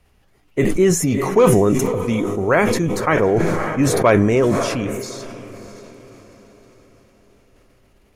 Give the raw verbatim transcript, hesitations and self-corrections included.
It is the equivalent of the Ratu title used by male chiefs.